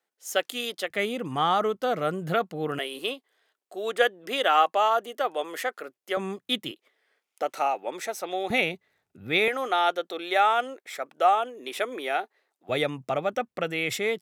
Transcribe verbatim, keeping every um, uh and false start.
सकीचकैर्मारुतरन्ध्रपूर्णैः कूजद्भिरापादितवंशकृत्यम् इति। तथा वंशसमूहे वेणुनादतुल्यान् शब्दान् निशम्य वयं पर्वतप्रदेशे